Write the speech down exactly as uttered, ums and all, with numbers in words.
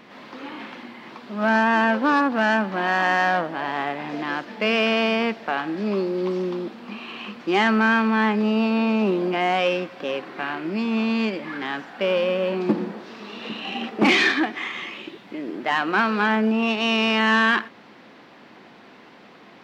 わわわわわなペパミ山間に泣いてパミなペだままに